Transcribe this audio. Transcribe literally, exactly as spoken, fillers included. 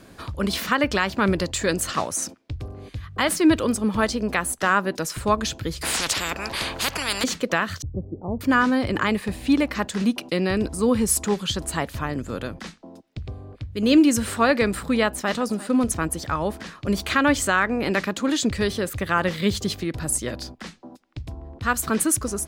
Und ich falle gleich mal mit der Tür ins Haus. Als wir mit unserem heutigen Gast David das Vorgespräch geführt haben, hätten wir nicht gedacht, dass die Aufnahme in eine für viele KatholikInnen so historische Zeit fallen würde. Wir nehmen diese Folge im Frühjahr zweitausendfünfundzwanzig auf und ich kann euch sagen, in der katholischen Kirche ist gerade richtig viel passiert. Papst Franziskus ist